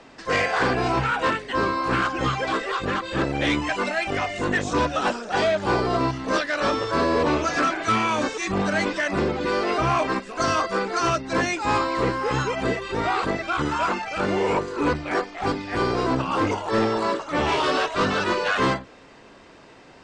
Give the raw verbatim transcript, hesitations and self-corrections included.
Enkä trenka, sillä teema. Lagaram, lagaram gauw, niet drinken. Gauw, gauw, gauw, drink.